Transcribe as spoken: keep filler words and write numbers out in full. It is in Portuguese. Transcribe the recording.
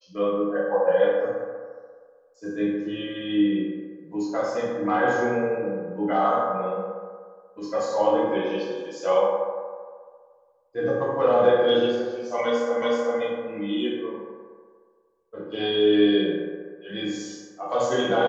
estudando é correta. Você tem que buscar sempre mais de um lugar, não buscar só da inteligência artificial. Tenta procurar da inteligência artificial, mas, mas também com um livro, porque eles, a facilidade